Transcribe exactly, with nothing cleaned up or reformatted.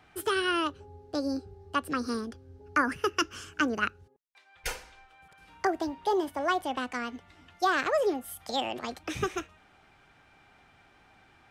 Uh, Biggie, that's my hand. Oh, I knew that. Oh, thank goodness the lights are back on. Yeah, I wasn't even scared, like...